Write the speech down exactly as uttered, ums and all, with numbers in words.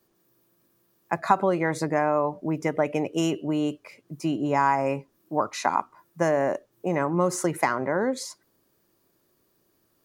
a couple of years ago, we did like an eight week D E I workshop, the, you know, mostly founders.